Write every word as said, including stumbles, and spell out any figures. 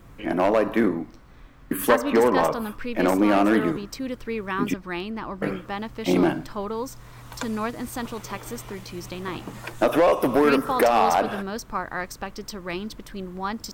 and all I do reflect your love on the previous and only honor you. There will be two to three rounds of rain that will bring beneficial Amen. Totals to North and Central Texas through Tuesday night. Now, throughout the Word of God, rainfall totals for the most part are expected to range between one to